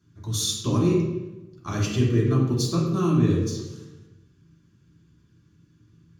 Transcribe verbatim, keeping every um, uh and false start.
Jako story? A ještě jedna podstatná věc.